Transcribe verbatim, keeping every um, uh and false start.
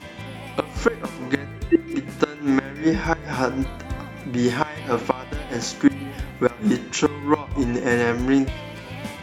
Afraid of getting eaten, Mary hid behind her father and screamed while he threw rocks in an enemy.